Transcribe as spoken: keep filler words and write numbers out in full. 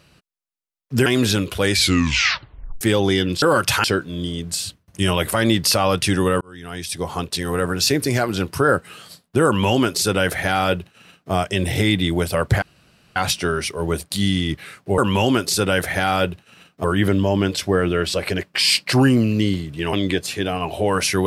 there are times and places feel in. There are times, certain needs, you know, like if I need solitude or whatever, you know, I used to go hunting or whatever. The same thing happens in prayer. There are moments that I've had uh, in Haiti with our pastors or with Guy, or moments that I've had, or even moments where there's like an extreme need, you know, one gets hit on a horse or